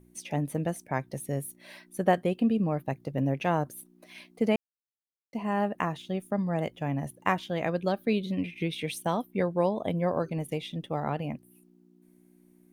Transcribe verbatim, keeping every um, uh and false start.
trends and best practices so that they can be more effective in their jobs. Today, to have Ashley from Reddit join us. Ashley, I would love for you to introduce yourself, your role, and your organization to our audience.